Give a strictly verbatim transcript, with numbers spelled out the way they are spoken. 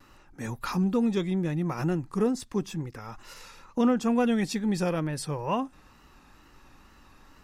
매우 감동적인 면이 많은 그런 스포츠입니다. 오늘 정관용의 지금 이 사람에서